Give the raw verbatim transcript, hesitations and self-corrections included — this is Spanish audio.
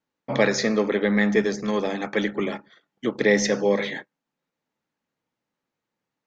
Apareciendo brevemente desnuda en la película "Lucrecia Borgia".